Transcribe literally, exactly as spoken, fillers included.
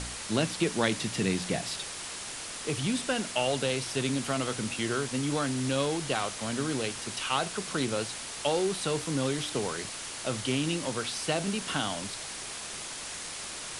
Let's get right to today's guest. If you spend all day sitting in front of a computer, then you are no doubt going to relate to Todd Kopriva's oh so familiar story of gaining over seventy pounds